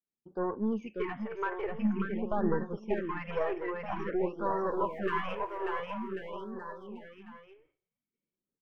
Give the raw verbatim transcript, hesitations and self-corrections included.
Todo, ni siquiera hacer marketing digital, es decir, podría hacerlo todo offline, offline, offline.